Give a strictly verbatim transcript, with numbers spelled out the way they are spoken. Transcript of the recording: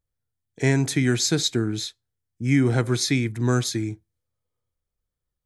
and to your sisters you have received mercy.